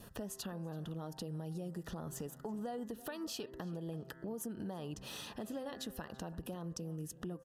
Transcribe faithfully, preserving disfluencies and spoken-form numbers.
first time round when I was doing my yoga classes, although the friendship and the link wasn't made until in actual fact I began doing these blog